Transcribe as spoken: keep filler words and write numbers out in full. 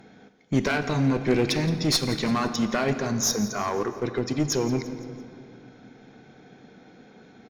I Titan più recenti sono chiamati Titan Centaur perché utilizzano